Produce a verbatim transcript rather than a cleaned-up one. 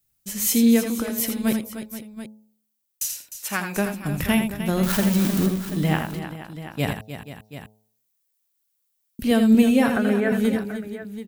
Så sige, jeg kunne godt tænke mig tanker omkring, hvad har livet lært jer? Ja. Bliver mere og mere vildt.